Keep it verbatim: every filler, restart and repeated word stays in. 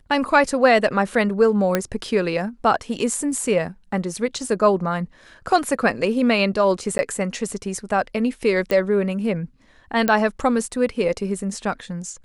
I'm quite aware that my friend Wilmore is peculiar, but he is sincere and as rich as a gold mine. Consequently, he may indulge his eccentricities without any fear of their ruining him, and I have promised to adhere to his instructions.